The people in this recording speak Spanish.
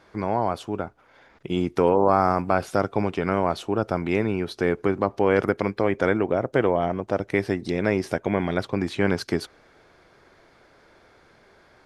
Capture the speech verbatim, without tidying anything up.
no, a basura. Y todo va, va a estar como lleno de basura también y usted pues va a poder de pronto habitar el lugar, pero va a notar que se llena y está como en malas condiciones, que es